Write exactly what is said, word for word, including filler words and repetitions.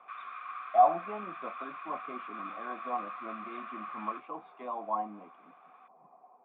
Elgin is the first location in Arizona to engage in commercial-scale winemaking.